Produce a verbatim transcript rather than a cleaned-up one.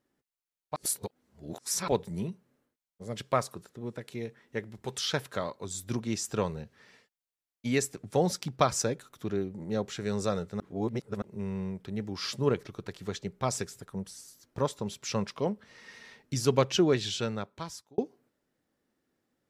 Pasto, spodni, to znaczy pasku, to, to było takie jakby podszewka z drugiej strony. I jest wąski pasek, który miał przywiązany, to, to nie był sznurek, tylko taki właśnie pasek z taką prostą sprzączką i zobaczyłeś, że na pasku